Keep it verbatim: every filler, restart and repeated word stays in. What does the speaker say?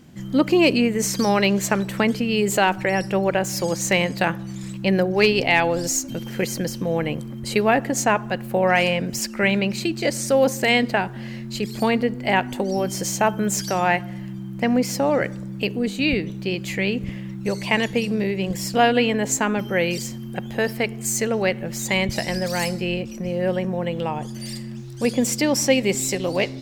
Looking at you this morning, some twenty years after our daughter saw Santa in the wee hours of Christmas morning. She woke us up at four a.m. screaming, "She just saw Santa." She pointed out towards the southern sky. Then we saw it. It was you, dear tree, your canopy moving slowly in the summer breeze, a perfect silhouette of Santa and the reindeer in the early morning light. We can still see this silhouette